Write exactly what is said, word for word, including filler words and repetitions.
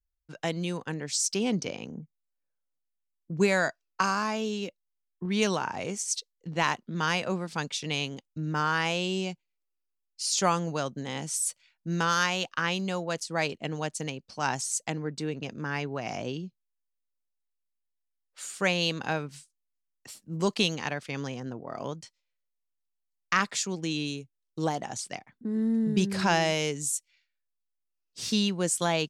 a new understanding where I realized that my overfunctioning, my strong-willedness, my I know what's right and what's an A plus, and we're doing it my way frame of looking at our family and the world actually led us there. Mm. Because he was like,